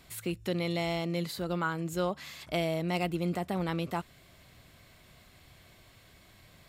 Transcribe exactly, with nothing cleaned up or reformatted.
scritto nel, nel suo romanzo, eh, ma era diventata una metafora